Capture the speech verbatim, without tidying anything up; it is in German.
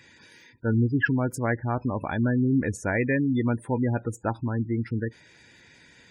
dann muss ich schon mal zwei Karten auf einmal nehmen, es sei denn, jemand vor mir hat das Dach meinetwegen schon weg.